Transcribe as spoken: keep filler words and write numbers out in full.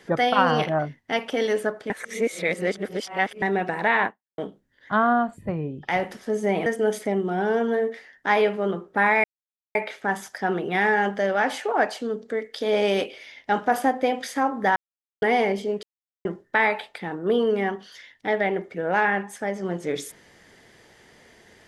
Tem Separa. aqueles aplicativos de FaceTime é mais barato. Ah, sei. Aí eu tô fazendo vezes na semana, aí eu vou no parque, faço caminhada. Eu acho ótimo, porque é um passatempo saudável, né? A gente vai no parque, caminha, aí vai no Pilates, faz um exercício.